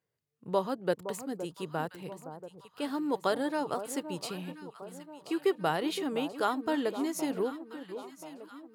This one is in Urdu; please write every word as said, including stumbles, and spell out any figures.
بہت بدقسمتی کی بات ہے کہ ہم مقررہ وقت سے پیچھے ہیں کیونکہ بارش ہمیں کام پر لگنے سے روک